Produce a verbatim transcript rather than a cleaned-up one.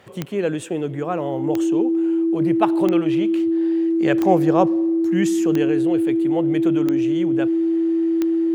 Pratiquer la leçon inaugurale en morceaux, au départ chronologique, et après on verra plus sur des raisons effectivement de méthodologie ou d'app